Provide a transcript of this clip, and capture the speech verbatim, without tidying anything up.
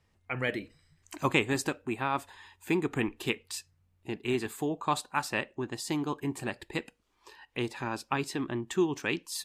I'm ready. Okay, first up we have Fingerprint Kit. It is a four-cost asset with a single intellect pip. It has item and tool traits,